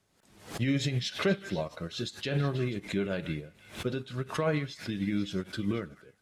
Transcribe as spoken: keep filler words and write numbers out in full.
Using script blockers is generally a good idea, but it requires the user to learn it.